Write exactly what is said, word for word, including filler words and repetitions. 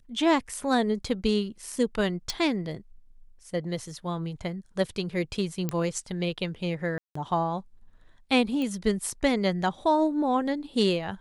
"Jack's learning to be superintendent," said Missus Wilmington, lifting her teasing voice to make him hear her in the hall. "And he's been spending the whole morning here."